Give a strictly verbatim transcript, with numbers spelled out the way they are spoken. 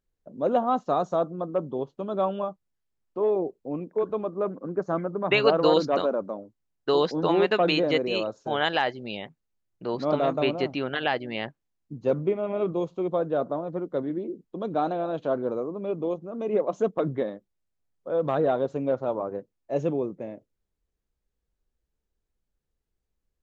मतलब हाँ, साथ साथ मतलब दोस्तों में गाऊंगा तो उनको तो मतलब उनके सामने तो मैं देखो हजार बार दोस्तों गाता रहता हूँ। तो उन- दोस्तों वो में तो पक गए मेरी बेइज्जती आवाज से। होना लाजमी है। मैं दोस्तों में बताता हूँ ना, बेइज्जती होना लाजमी है। जब भी मैं मतलब दोस्तों के पास जाता हूँ या फिर कभी भी, तो मैं गाना गाना स्टार्ट करता था तो मेरे दोस्त ना मेरी आवाज से पक गए हैं। "अरे भाई आ गए, सिंगर साहब आ गए", ऐसे बोलते हैं।